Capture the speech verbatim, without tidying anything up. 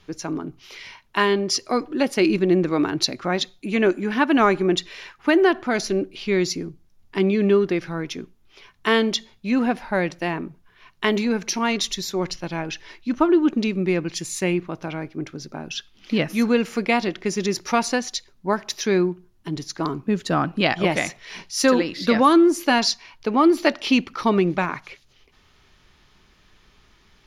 with someone. And, or let's say even in the romantic, right? You know, you have an argument. When that person hears you and you know they've heard you and you have heard them and you have tried to sort that out, you probably wouldn't even be able to say what that argument was about. Yes. You will forget it because it is processed, worked through, and it's gone. Moved on. Yeah. Yes. Okay. So Delete, the yeah. ones that the ones that keep coming back,